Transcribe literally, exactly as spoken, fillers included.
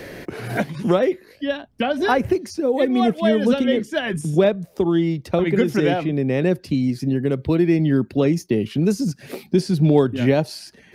Right? Yeah. Does it? I think so. In I mean, if you're looking at sense? Web three tokenization I mean, and N F Ts, and you're going to put it in your PlayStation, this is this is more yeah. Jeff's